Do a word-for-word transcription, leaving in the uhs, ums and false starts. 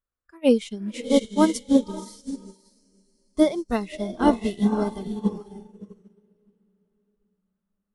Curation should once produce the impression of being weatherproof.